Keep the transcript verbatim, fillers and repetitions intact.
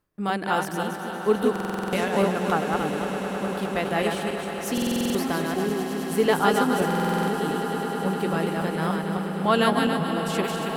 رحمان اعظمی اردو اور مقالہ ان کی پیدائش سی سلطانپور ضلع اعظم گڑھ کی، ان کے والد کا نام مولانا محمد شفیع